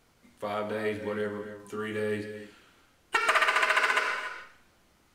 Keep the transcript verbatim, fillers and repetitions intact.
five days, whatever, three days.